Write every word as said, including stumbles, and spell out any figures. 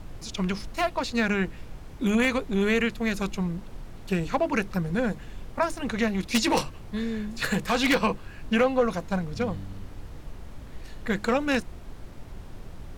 점점 후퇴할 것이냐를 의회, 의회를 통해서 좀 이렇게 협업을 했다면은 프랑스는 그게 아니고 뒤집어 음. 다 죽여 이런 걸로 갔다는 거죠. 음. 그 그런 면